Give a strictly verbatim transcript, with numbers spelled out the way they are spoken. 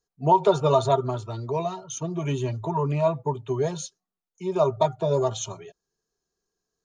Moltes de les armes d'Angola són d'origen colonial portuguès i del Pacte de Varsòvia.